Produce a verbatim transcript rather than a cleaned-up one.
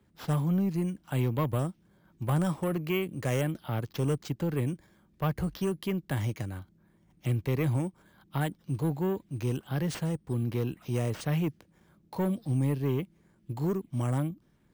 ᱥᱟᱦᱱᱤ ᱨᱮᱱ ᱟᱭᱳᱼᱵᱟᱵᱟ ᱵᱟᱱᱟ ᱦᱚᱲ ᱜᱮ ᱜᱟᱭᱟᱱ ᱟᱨ ᱪᱚᱞᱚᱛ ᱪᱤᱛᱟᱹᱨ ᱨᱮᱱ ᱯᱟᱴᱷᱚᱠᱤᱭᱟᱹ ᱠᱤᱱ ᱛᱟᱦᱮᱸ ᱠᱟᱱᱟ, ᱮᱱᱛᱮ ᱨᱮᱦᱚᱸ ᱟᱡ ᱜᱚᱜᱚ ᱜᱮᱞᱟᱨᱮᱥᱟᱭ ᱯᱩᱱᱜᱮᱞ ᱮᱭᱟᱭ ᱥᱟᱹᱦᱤᱛ ᱠᱚᱢ ᱩᱢᱮᱨ ᱨᱮ ᱜᱩᱨ ᱢᱟᱲᱟᱝ